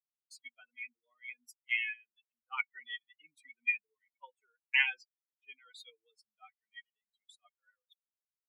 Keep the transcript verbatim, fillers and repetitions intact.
rescued by the Mandalorians and indoctrinated into the Mandalorian culture as Jyn Erso was indoctrinated into Saw Gerrera's world.